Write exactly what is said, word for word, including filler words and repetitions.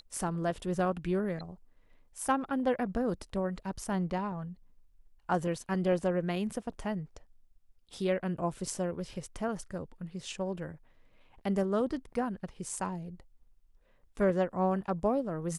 some left without burial, some under a boat turned upside down, others under the remains of a tent. Here an officer with his telescope on his shoulder, and a loaded gun at his side. Further on, a boiler with